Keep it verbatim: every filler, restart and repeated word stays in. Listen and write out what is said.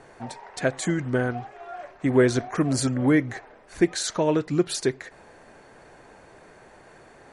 tattooed man. He wears a crimson wig, thick scarlet lipstick,